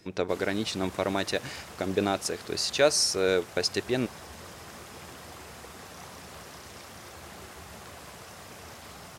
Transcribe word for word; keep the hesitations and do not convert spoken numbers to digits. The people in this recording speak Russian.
Это в ограниченном формате в комбинациях. То есть сейчас постепенно